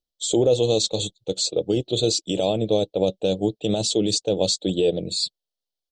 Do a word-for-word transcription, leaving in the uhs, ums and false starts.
Suures osas kasutatakse seda võitluses Iraani toetavate huti mässuliste vastu Jeemenis.